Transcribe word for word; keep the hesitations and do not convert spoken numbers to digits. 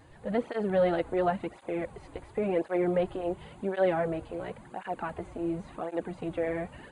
But this is really like real life experience, experience where you're making, you really are making like the hypotheses, following the procedure,